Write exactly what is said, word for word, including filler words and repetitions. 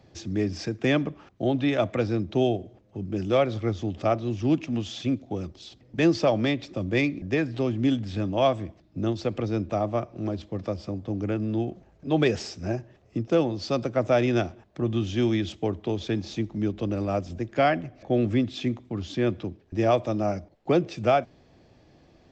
esse mês de setembro, onde apresentou os melhores resultados nos últimos cinco anos. Mensalmente também, desde dois mil e dezenove, não se apresentava uma exportação tão grande no, no mês, né? Então, Santa Catarina produziu e exportou cento e cinco mil toneladas de carne, com vinte e cinco por cento de alta na quantidade